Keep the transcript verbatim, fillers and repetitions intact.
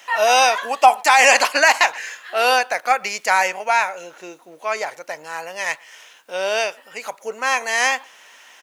เออกูตกใจเลยตอนแรกเออแต่ก็ดีใจเพราะว่าเออคือกูก็อยากจะแต่งงานแล้วไงเออเฮ้ยขอบคุณมากนะ